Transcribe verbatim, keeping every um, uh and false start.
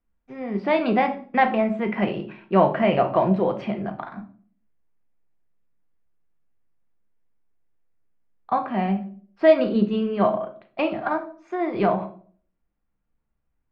嗯，所以你在那边是可以有可以有工作签的吗？OK，所以你已经有，哎，啊，是有